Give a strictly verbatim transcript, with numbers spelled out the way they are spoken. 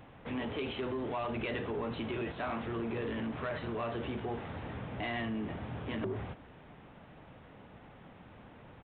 And it takes you a little while to get it, but once you do, it sounds really good and impresses lots of people. And, you know,